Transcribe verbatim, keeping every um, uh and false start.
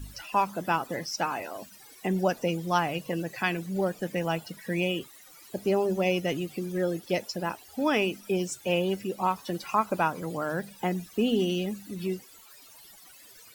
talk about their style and what they like and the kind of work that they like to create. But the only way that you can really get to that point is A, if you often talk about your work, and B, you